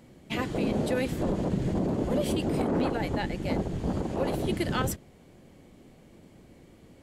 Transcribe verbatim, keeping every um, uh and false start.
happy and joyful. What if you could be like that again? What if you could ask